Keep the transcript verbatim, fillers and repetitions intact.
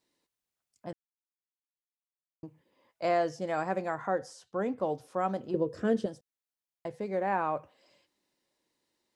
And as you know, having our hearts sprinkled from an evil conscience, I figured out